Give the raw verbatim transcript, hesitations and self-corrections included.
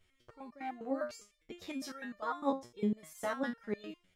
program works. The kids are involved in the salad create